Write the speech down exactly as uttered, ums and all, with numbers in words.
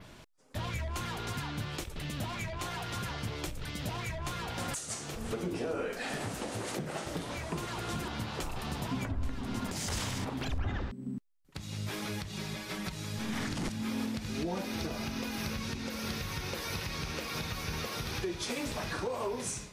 Looking good. What the? They changed my clothes?